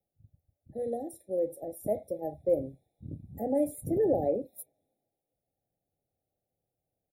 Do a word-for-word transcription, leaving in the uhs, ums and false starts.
Her last words are said to have been, "Am I still alive?"